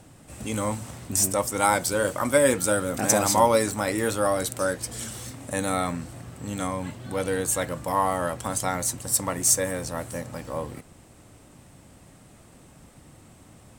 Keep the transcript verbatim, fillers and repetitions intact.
you know, mm-hmm. stuff that I observe. I'm very observant, That's man. Awesome. I'm always, my ears are always perked. And, um, you know, whether it's like a bar or a punchline or something somebody says, or I think like, oh,